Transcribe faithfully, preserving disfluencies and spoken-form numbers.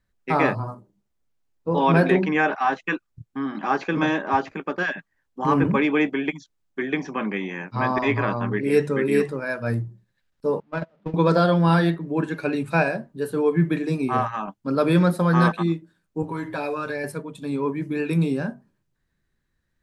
ठीक हाँ है। हाँ। तो और मैं तो लेकिन यार आजकल, हम्म आजकल मैं, मैं आजकल पता है वहां पे हम्म बड़ी बड़ी बिल्डिंग्स बिल्डिंग्स बन गई है, मैं हाँ देख रहा था हाँ, वीडियो ये तो ये वीडियो। तो है भाई। तो मैं तुमको बता रहा हूँ, वहाँ एक बुर्ज खलीफा है, जैसे वो भी बिल्डिंग ही हाँ है। हाँ मतलब ये मत समझना हाँ हाँ कि वो कोई टावर है, ऐसा कुछ नहीं है, वो भी बिल्डिंग ही है।